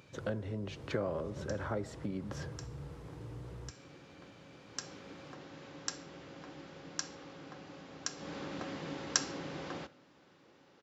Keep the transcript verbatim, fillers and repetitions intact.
Unhinged jaws at high speeds.